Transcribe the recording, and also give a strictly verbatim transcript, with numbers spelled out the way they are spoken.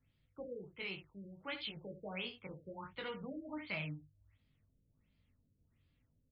tre tre cinque cinque sei tre quattro due nove sei.